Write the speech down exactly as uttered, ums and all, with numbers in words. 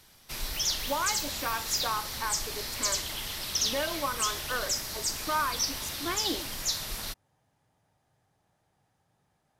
Why the shot stopped after the tenth, no one on Earth has tried to explain.